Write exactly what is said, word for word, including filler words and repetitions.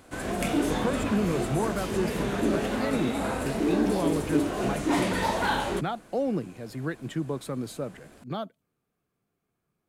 The person who knows more about this than pretty much anyone is angelologist Mike James. Not only has he written two books on the subject, not